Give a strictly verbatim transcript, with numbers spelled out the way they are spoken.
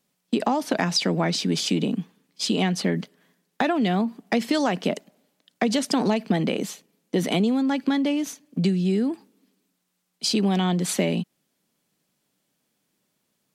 He also asked her why she was shooting. She answered, "I don't know. I feel like it. I just don't like Mondays. Does anyone like Mondays? Do you?" She went on to say,